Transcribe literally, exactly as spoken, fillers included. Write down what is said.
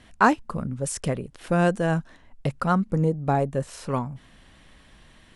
Icon was carried further, accompanied by the throng.